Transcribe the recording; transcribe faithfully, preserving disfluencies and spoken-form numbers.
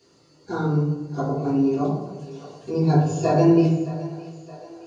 um, a couple funny needles. And you have seventy